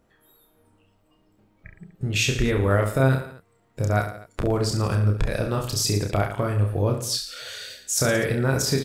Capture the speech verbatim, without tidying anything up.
You should be aware of that, that that board is not in the pit enough to see the backline of W O Ds. So in that situation,